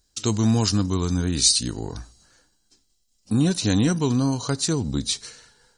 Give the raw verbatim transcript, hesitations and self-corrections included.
чтобы можно было навесть его. Нет, я не был, но хотел быть.